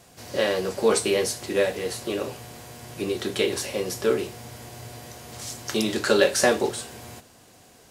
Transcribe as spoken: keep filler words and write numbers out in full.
And of course the answer to that is, you know, you need to get your hands dirty. You need to collect samples.